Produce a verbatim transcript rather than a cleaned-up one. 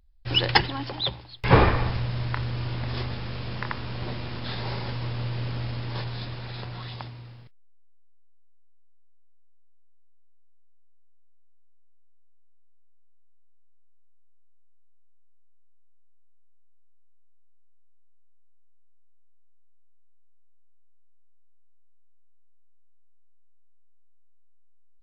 对，一毛钱。